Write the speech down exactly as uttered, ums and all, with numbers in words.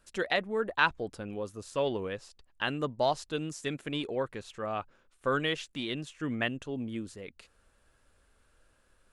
Mister Edward Appleton was the soloist, and the Boston Symphony Orchestra furnished the instrumental music.